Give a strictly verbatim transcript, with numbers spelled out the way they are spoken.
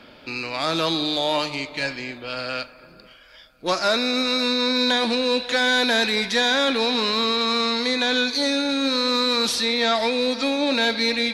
على الله كذبا وأنه كان رجال من الإنس يعوذون برجال